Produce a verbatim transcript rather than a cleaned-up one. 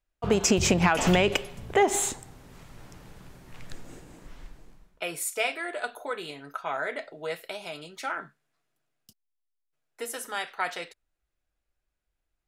I'll be teaching how to make this. A staggered accordion card with a hanging charm. This is my project